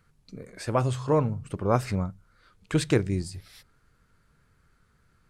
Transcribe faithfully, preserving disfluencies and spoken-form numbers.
σε βάθος χρόνου στο πρωτάθλημα, ποιος κερδίζει?